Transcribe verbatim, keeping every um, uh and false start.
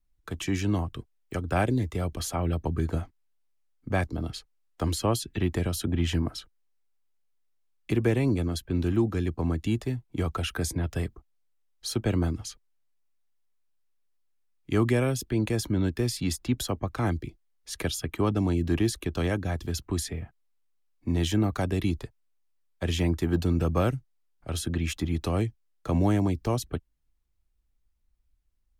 kad šis žinotų, jog dar neatėjo pasaulio pabaiga. Batmanas – tamsos riterio sugrįžimas. Ir be rentgeno spindulių gali pamatyti, jog kažkas ne taip. Supermenas. Jau geras penkias minutės jis typso pakampį, skersakiuodama į duris kitoje gatvės pusėje. Nežino, ką daryti. Ar žengti vidun dabar, ar sugrįžti rytoj, kamuojamai tos pačios.